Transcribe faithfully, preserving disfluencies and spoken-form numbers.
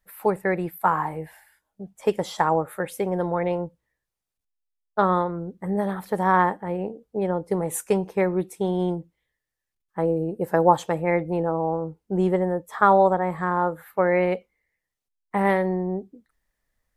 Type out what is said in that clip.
four thirty-five, take a shower first thing in the morning. Um, and then after that, I, you know, do my skincare routine. I, if I wash my hair, you know, leave it in the towel that I have for it. And